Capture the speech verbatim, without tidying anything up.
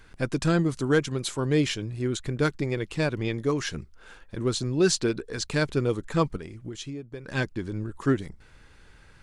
At the time of the regiment's formation, he was conducting an academy in Goshen and was enlisted as captain of a company which he had been active in recruiting.